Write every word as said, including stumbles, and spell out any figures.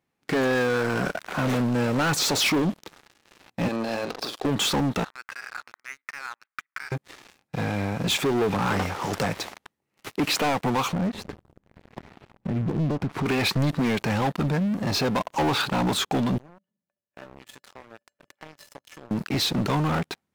ik uh, aan een uh, laatste station. En uh, dat is constant aan het, uh, aan het meten, aan het piepen. Uh, er is veel lawaai, altijd. Ik sta op een wachtlijst. En omdat ik voor de rest niet meer te helpen ben. En ze hebben alles gedaan wat ze konden doen. En nu is het gewoon het, het eindstation is een donorarts.